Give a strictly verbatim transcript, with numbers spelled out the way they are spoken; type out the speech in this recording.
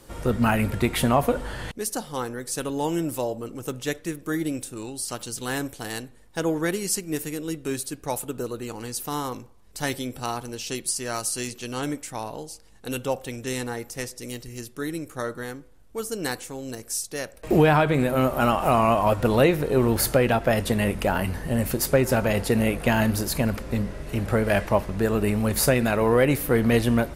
the mating prediction of it. Mister Heinrich said a long involvement with objective breeding tools such as LambPlan had already significantly boosted profitability on his farm. Taking part in the sheep C R C's genomic trials and adopting D N A testing into his breeding program was the natural next step. We're hoping that, and I, I believe it will speed up our genetic gain, and if it speeds up our genetic gains, it's going to improve our profitability, and we've seen that already through measurement